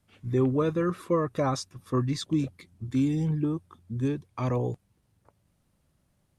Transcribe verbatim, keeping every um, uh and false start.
The weather forecast for this week didn't look good at all.